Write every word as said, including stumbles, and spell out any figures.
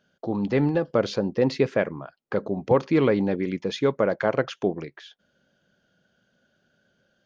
Condemna per sentència ferma, que comporti la inhabilitació per a càrrecs públics.